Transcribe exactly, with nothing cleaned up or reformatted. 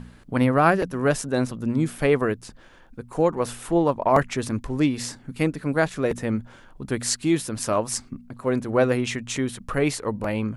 When he arrived at the residence of the new favorite, the court was full of archers and police who came to congratulate him or to excuse themselves, according to whether he should choose to praise or blame.